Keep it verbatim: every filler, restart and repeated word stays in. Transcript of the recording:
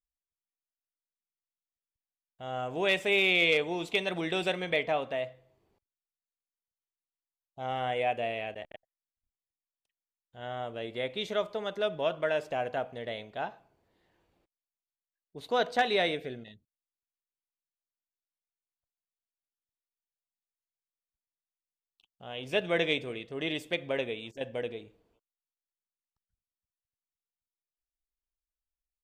हाँ वो ऐसे, वो उसके अंदर बुलडोजर में बैठा होता है। हाँ याद आया, याद आया। हाँ भाई, जैकी श्रॉफ तो मतलब बहुत बड़ा स्टार था अपने टाइम का। उसको अच्छा लिया ये फिल्म में। हाँ, इज्जत बढ़ गई, थोड़ी थोड़ी रिस्पेक्ट बढ़ गई, इज्जत बढ़ गई।